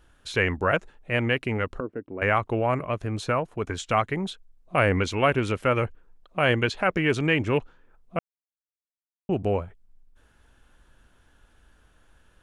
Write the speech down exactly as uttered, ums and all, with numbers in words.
Same breath, and making a perfect Laocoon of himself with his stockings. I am as light as a feather. I am as happy as an angel. I... Oh boy.